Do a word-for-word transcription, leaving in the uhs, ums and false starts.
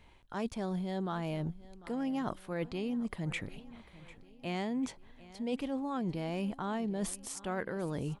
I tell him I am going out for a day in the country, and to make it a long day, I must start early.